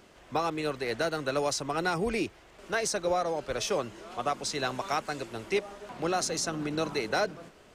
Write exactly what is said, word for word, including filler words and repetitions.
Mga minor de edad ang dalawa sa mga nahuli. Naisagawa raw ang operasyon matapos silang makatanggap ng tip mula sa isang minor de edad